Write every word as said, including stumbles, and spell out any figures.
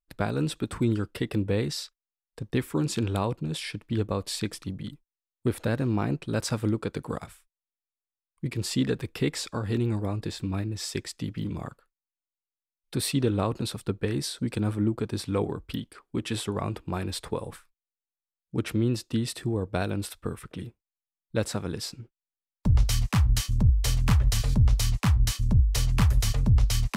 balance between your kick and bass, the difference in loudness should be about six D B. With that in mind, let's have a look at the graph. We can see that the kicks are hitting around this minus six D B mark. To see the loudness of the bass, we can have a look at this lower peak, which is around minus twelve. Which means these two are balanced perfectly. Let's have a listen.